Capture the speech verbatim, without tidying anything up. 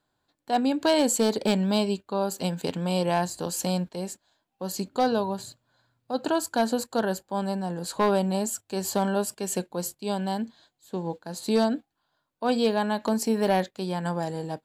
También puede ser en médicos, enfermeras, docentes o psicólogos. Otros casos corresponden a los jóvenes, que son los que se cuestionan su vocación o llegan a considerar que ya no vale la